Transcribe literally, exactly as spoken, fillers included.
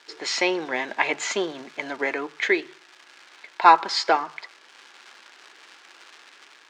the same wren I had seen in the red oak tree. Papa stopped